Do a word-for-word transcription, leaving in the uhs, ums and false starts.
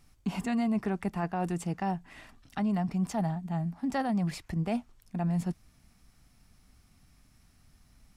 예전에는 그렇게 다가와도 제가 아니 난 괜찮아. 난 혼자 다니고 싶은데? 라면서